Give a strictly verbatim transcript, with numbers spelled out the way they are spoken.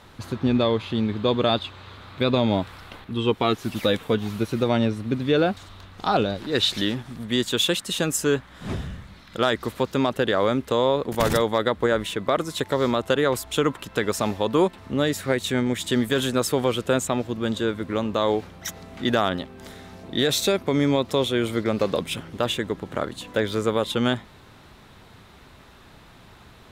Niestety nie dało się innych dobrać. Wiadomo, dużo palcy tutaj wchodzi zdecydowanie zbyt wiele, ale jeśli wbijecie sześć tysięcy lajków pod tym materiałem, to uwaga, uwaga, pojawi się bardzo ciekawy materiał z przeróbki tego samochodu. No i słuchajcie, musicie mi wierzyć na słowo, że ten samochód będzie wyglądał idealnie. Jeszcze pomimo to, że już wygląda dobrze, da się go poprawić. Także zobaczymy.